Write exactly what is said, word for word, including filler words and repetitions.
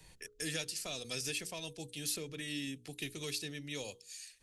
Eu já te falo, mas deixa eu falar um pouquinho sobre por que que eu gostei de M M O.